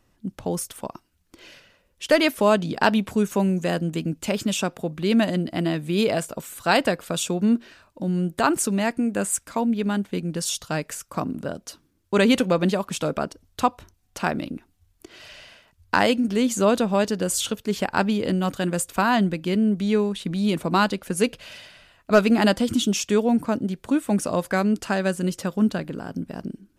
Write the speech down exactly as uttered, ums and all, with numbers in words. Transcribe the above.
ein Post vor. Stell dir vor, die Abi-Prüfungen werden wegen technischer Probleme in N R W erst auf Freitag verschoben, um dann zu merken, dass kaum jemand wegen des Streiks kommen wird. Oder hier drüber bin ich auch gestolpert. Top Timing. Eigentlich sollte heute das schriftliche Abi in Nordrhein-Westfalen beginnen, Bio, Chemie, Informatik, Physik. Aber wegen einer technischen Störung konnten die Prüfungsaufgaben teilweise nicht heruntergeladen werden.